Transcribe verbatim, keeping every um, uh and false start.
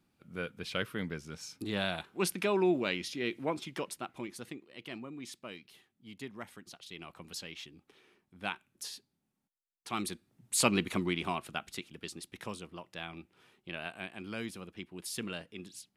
the the chauffeuring business. Yeah. Was the goal always, you, once you got to that point, because I think, again, when we spoke, you did reference actually in our conversation that times had suddenly become really hard for that particular business because of lockdown, you know, and, and loads of other people with similar in,